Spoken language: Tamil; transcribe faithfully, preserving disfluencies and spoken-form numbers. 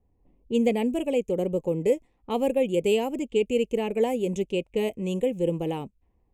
இந்த நண்பர்களை தொடர்பு கொண்டு அவர்கள் எதையாவது கேட்டிருக்கிறார்களா என்று கேட்க நீங்கள் விரும்பலாம்.